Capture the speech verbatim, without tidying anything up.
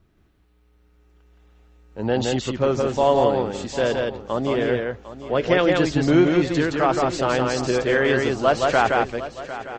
And then, and then she, she proposed, proposed the following. She said, said on the air, why can't, why can't we just move these deer crossing signs to areas of less traffic